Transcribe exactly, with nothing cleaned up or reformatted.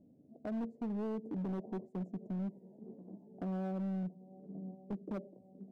En misschien weet, ik ben ook hoogsensitief. Um, ik heb